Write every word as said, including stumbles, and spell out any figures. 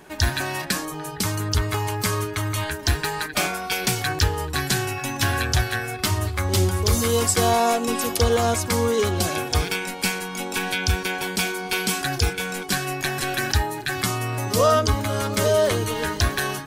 Sa minti kelas muila Wamina